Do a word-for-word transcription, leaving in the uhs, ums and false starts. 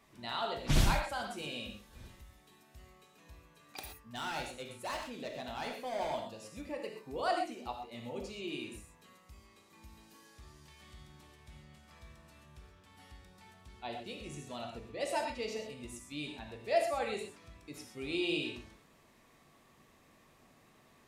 Now let me try something. Nice, exactly like an iPhone. Just look at the quality of the emojis. I think this is one of the best applications in this field, and the best part is it's free.